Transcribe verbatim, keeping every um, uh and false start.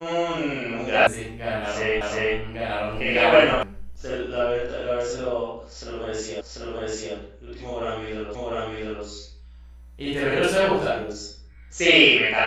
un grande. Ganaron, sí, ganaron, sí. Ganaron. Y que bueno, se, la, la, la vez se lo, se lo merecía, se lo merecía. El último Grammy de los, último Grammy de los. ¿Y te recuerdas de gustar? Sí, me encanta.